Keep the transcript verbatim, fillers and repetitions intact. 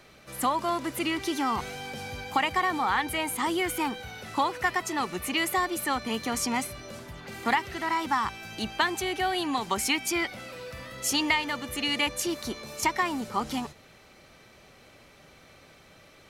総合物流企業。これからも安全最優先、高付加価値の物流サービスを提供します。トラックドライバー、一般従業員も募集中。信頼の物流で地域、社会に貢献。